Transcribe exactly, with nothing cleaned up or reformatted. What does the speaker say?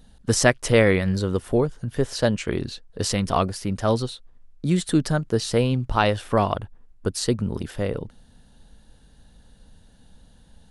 The sectarians of the fourth and fifth centuries, as Saint Augustine tells us, used to attempt the same pious fraud, but signally failed.